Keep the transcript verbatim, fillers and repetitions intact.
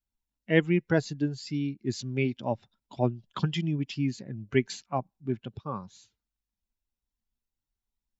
Every presidency is made of con- continuities and breaks up with the past.